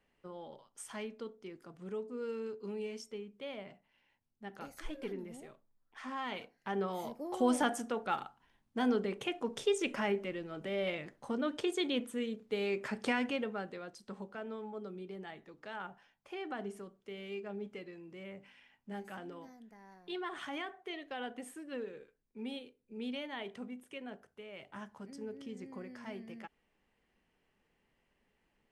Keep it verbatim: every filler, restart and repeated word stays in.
とサイトっていうかブログ運営していて、なんえ、そうか書いてるんですなの？よ。はい。あすの、考ごい。察とか。なので結構記事書いてるので、この記事について書き上げるまではちょっと他のもの見れないとか、テーマに沿って映画見てるんで、なんあ、かあの、そうなんだ。今流行ってるからってすぐ見、見れない、飛びつけなくて、あ、こっうんうんちの記事これ書いてかうん